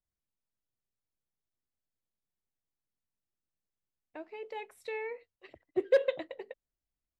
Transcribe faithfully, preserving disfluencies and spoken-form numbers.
Okay, Dexter.